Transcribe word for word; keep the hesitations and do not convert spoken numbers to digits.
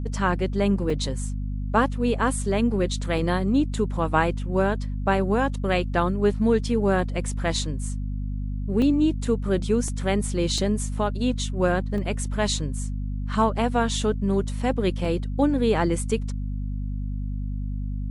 target languages. But we as language trainer need to provide word-by-word breakdown with multi-word expressions. We need to produce translations for each word and expressions. However, should not fabricate unrealistic